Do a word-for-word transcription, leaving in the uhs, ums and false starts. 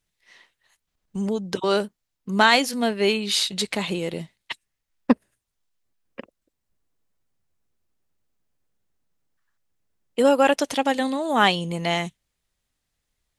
Mudou mais uma vez de carreira. Eu agora tô trabalhando online, né?